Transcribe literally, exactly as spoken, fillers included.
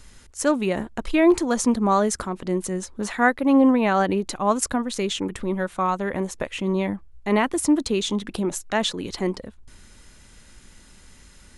Sylvia, appearing to listen to Molly's confidences, was hearkening in reality to all this conversation between her father and the specksioneer, and at this invitation she became especially attentive.